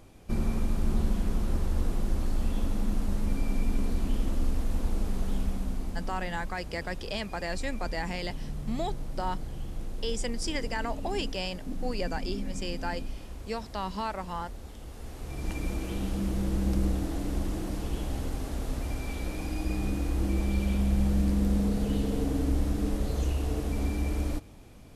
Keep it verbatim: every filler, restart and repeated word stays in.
Tarinaa kaikkea, kaikki empatia ja sympatia heille, mutta ei se nyt siltikään ole oikein huijata ihmisiä tai johtaa harhaan.